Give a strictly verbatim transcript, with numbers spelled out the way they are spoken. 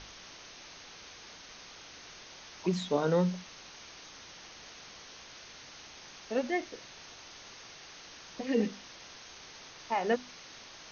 Il suono. Te l'ho detto. Eh, lo